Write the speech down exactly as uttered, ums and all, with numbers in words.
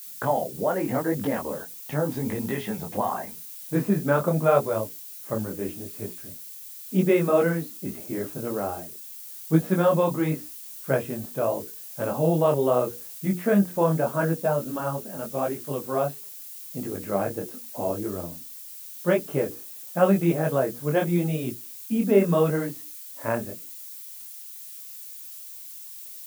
Call one eight hundred gambler. Terms and conditions apply. This is Malcolm Gladwell from Revisionist History. eBay Motors is here for the ride. With some elbow grease, fresh installs, and a whole lot of love, you transformed one hundred thousand miles and a body full of rust into a drive that's all your own. Brake kits, L E D headlights, whatever you need, eBay Motors has it.